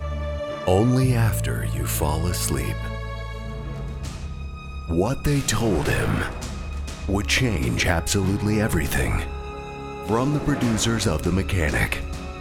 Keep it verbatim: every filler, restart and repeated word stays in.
only after you fall asleep. What they told him would change absolutely everything. From the producers of The Mechanic,